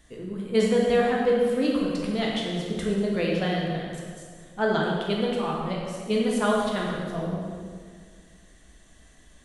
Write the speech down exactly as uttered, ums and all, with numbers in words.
is that there have been frequent connections between the great land masses, alike in the tropics, in the south temperate zone,